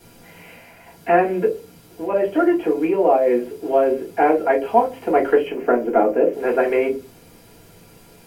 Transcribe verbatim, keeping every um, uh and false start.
And what I started to realize was, as I talked to my Christian friends about this, and as I made